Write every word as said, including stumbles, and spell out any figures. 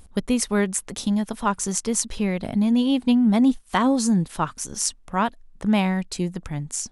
With these words, the king of the foxes disappeared, and in the evening many thousand foxes brought the mare to the prince.